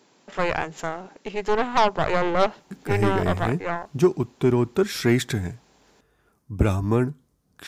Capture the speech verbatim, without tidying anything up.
for your answer. If you don't know how about your love, you know about your. जो उत्तरोत्तर श्रेष्ठ हैं, ब्राह्मण,